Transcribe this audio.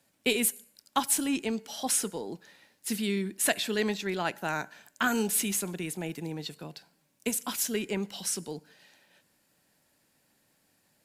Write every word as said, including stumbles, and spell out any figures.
It is utterly impossible to view sexual imagery like that and see somebody as made in the image of God. It's utterly impossible.